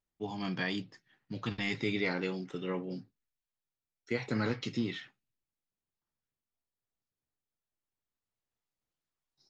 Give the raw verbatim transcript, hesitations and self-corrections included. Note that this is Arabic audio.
وهو من بعيد، ممكن هي تجري عليهم تضربهم. في احتمالات كتير.